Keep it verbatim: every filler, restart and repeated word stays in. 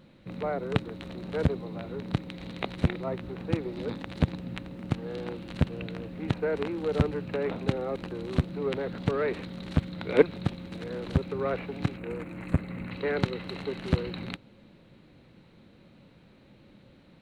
flattered that he sent him a letter. He liked receiving it. And uh, he said he would undertake now to do an exploration. Good. And with the Russians, uh, canvass the situation.